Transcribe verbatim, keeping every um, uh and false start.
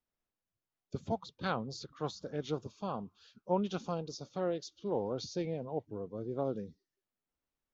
The fox pounced across the edge of the farm, only to find a safari explorer singing an opera by Vivaldi.